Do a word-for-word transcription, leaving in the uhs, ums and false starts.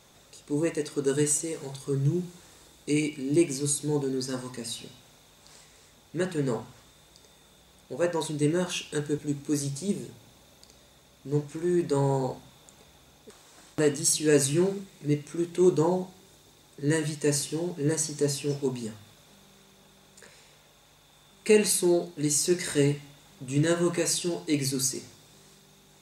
qui pouvait être dressé entre nous et l'exaucement de nos invocations. Maintenant, on va être dans une démarche un peu plus positive, non plus dans la dissuasion, mais plutôt dans l'invitation, l'incitation au bien. Quels sont les secrets d'une invocation exaucée?